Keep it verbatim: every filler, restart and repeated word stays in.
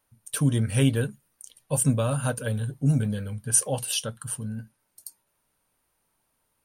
To dem Heide: Offenbar hat eine Umbenennung des Ortes stattgefunden.